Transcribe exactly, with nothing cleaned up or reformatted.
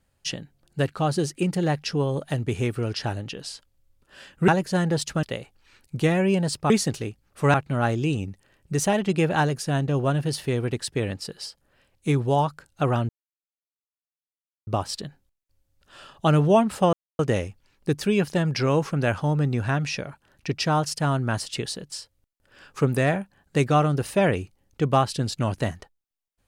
that causes intellectual and behavioral challenges. Alexander's twenty. Gary and his partner recently, for partner Eileen, decided to give Alexander one of his favorite experiences, a walk around Boston. On a warm fall day, the three of them drove from their home in New Hampshire to Charlestown, Massachusetts. From there, they got on the ferry to Boston's North End.